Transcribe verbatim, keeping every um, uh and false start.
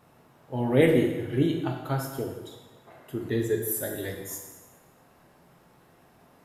already reaccustomed to desert silence.